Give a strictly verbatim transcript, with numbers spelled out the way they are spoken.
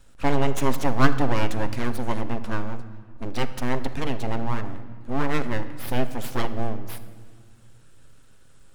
Colonel Winchester walked away to a council that had been called, and Dick turned to Pennington and Warren, who were not hurt, save for slight wounds.